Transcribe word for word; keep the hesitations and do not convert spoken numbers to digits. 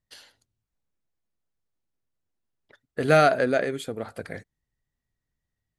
لا لا يا باشا، براحتك عادي.